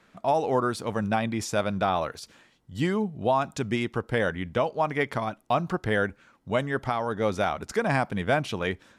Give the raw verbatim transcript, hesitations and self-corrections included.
all orders over ninety-seven dollars. You want to be prepared. You don't want to get caught unprepared when your power goes out. It's going to happen eventually,